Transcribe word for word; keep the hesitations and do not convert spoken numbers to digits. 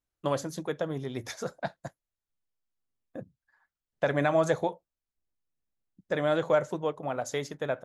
novecientos cincuenta mililitros. Terminamos de, ju terminamos de jugar fútbol como a las seis, siete de la tarde.